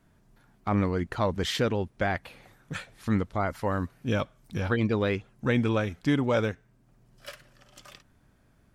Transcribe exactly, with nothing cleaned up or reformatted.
I don't know what you call it, the shuttle back from the platform. Yep. Yeah. Rain delay. Rain delay due to weather.